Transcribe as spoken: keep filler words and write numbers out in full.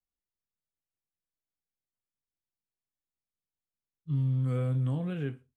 Hmm, euh, non, là, j'ai